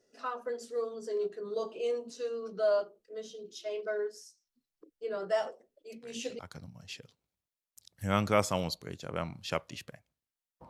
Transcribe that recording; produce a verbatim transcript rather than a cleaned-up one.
conference rooms and you can look into the commission chambers, you know, that you, you should be... Dacă nu mă înșel. Eram în clasa a unsprezecea, aveam șaptesprezece ani.